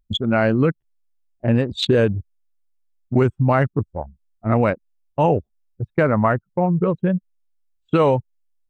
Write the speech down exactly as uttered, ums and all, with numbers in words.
And I looked and it said, with microphone. And I went, oh, it's got a microphone built in? So